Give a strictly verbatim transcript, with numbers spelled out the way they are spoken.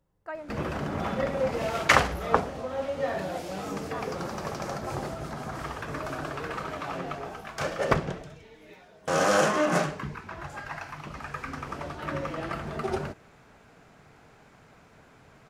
ก็ยัง